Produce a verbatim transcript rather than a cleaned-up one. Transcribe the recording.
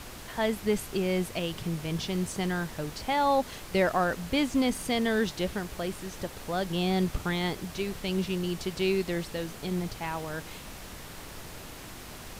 Because this is a convention center hotel, there are business centers, different places to plug in, print, do things you need to do. There's those in the tower.